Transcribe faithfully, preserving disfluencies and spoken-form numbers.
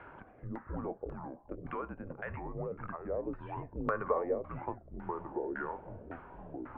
Bedeutet, in einigen Monaten des Jahres schießen meine Variablen